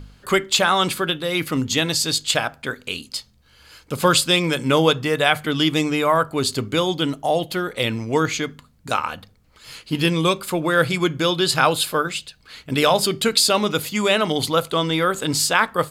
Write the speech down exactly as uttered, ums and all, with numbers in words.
Quick challenge for today from Genesis chapter eight. The first thing that Noah did after leaving the ark was to build an altar and worship God. He didn't look for where he would build his house first, and he also took some of the few animals left on the earth and sacrificed